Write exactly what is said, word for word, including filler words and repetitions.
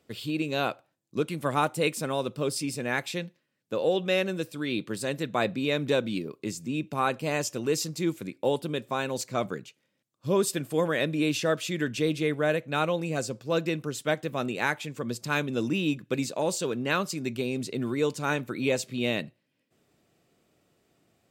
heating up. Looking for hot takes on all the postseason action? The Old Man and the Three, presented by B M W, is the podcast to listen to for the ultimate finals coverage. Host and former N B A sharpshooter J J Redick not only has a plugged-in perspective on the action from his time in the league, but he's also announcing the games in real time for E S P N.